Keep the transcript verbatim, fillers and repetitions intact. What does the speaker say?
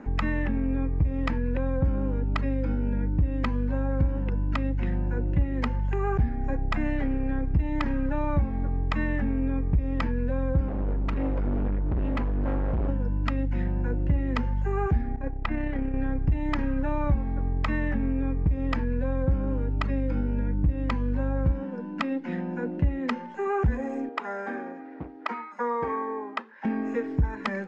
If I had